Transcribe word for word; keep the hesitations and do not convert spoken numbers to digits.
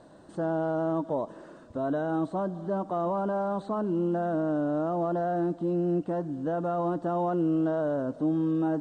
ساق فلا صدق ولا صلى ولكن كذب وتولى ثم